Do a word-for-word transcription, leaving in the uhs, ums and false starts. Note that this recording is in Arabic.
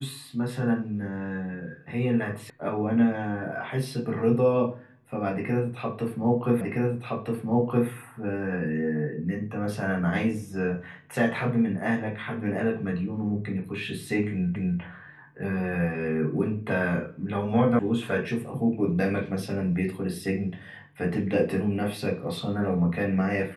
فلوس مثلا آه، هي اللي هتس او انا احس بالرضا، فبعد كده تتحط في موقف بعد كده تتحط في موقف آه، ان انت مثلا عايز آه، تساعد حد من اهلك حد من اهلك مديون وممكن يخش السجن. آه، وانت لو معجب فلوس فهتشوف اخوك قدامك مثلا بيدخل السجن، فتبدأ تلوم نفسك، اصلا انا لو مكان معايا